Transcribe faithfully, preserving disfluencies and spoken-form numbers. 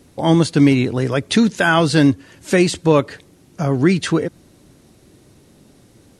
almost immediately, like two thousand Facebook uh, retweets.